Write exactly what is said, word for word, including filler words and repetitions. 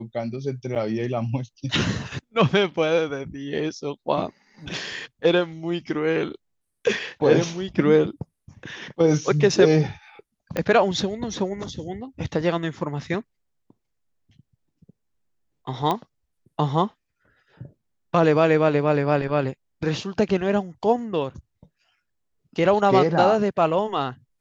colocándose entre la vida y la muerte. No me puedes decir eso, Juan. Eres muy cruel. Pues, Eres muy cruel. Pues, Porque se... eh, Espera, un segundo, un segundo, un segundo. Está llegando información. Ajá, ajá. Vale, vale, vale, vale, vale, vale. Resulta que no era un cóndor, que era una ¿qué bandada era? de palomas.